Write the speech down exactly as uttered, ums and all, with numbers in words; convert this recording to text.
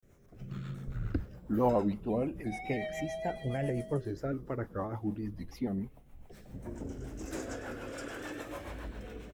Lo habitual es que exista una ley procesal para cada jurisdicción.